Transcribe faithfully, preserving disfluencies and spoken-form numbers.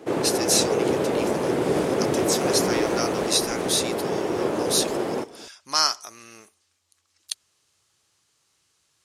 estensioni che ti dicono attenzione, stai andando a visitare un sito non sicuro, ma um,